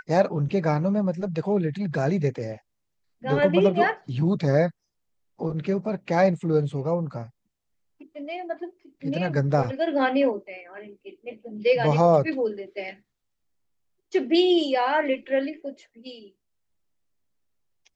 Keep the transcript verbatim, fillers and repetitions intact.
यार उनके गानों में मतलब देखो लिटिल गाली देते हैं. देखो गाली मतलब जो यार, यूथ है उनके ऊपर क्या इन्फ्लुएंस होगा उनका. कितने मतलब कितने कितना गंदा. वल्गर गाने होते हैं यार इनके, इतने गंदे गाने, कुछ भी बहुत. बोल देते हैं. कुछ भी यार, लिटरली कुछ भी.